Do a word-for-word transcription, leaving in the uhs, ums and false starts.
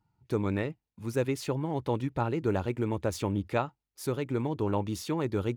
Tomonai, vous avez sûrement entendu parler de la réglementation MiCA, ce règlement dont l'ambition est de réguler